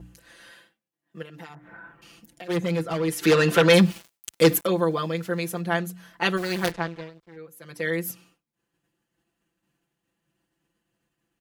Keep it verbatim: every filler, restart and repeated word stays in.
I'm an empath. Everything is always feeling for me. It's overwhelming for me sometimes. I have a really hard time going through cemeteries.